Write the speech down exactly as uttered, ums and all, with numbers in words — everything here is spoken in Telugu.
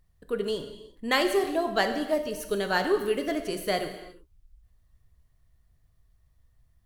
కుడిని నైజర్లో బందీగా తీసుకున్నవారు విడుదల చేశారు.